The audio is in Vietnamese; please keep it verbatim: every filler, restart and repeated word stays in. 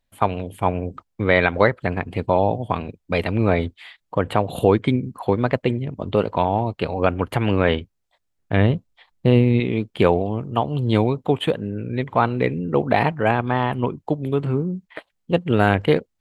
phòng phòng về làm web chẳng hạn thì có khoảng bảy tám người, còn trong khối kinh khối marketing ấy, bọn tôi lại có kiểu gần một trăm người đấy. Thế kiểu nó cũng nhiều cái câu chuyện liên quan đến đấu đá drama nội cung các thứ, nhất là cái